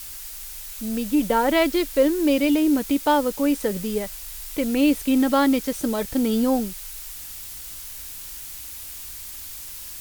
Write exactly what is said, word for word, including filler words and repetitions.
मिगी डर ऐ जे फिल्म मेरे लेई मती भावुक होई सकदी ऐ ते में इसगी नभाने च समर्थ नेईं होङ।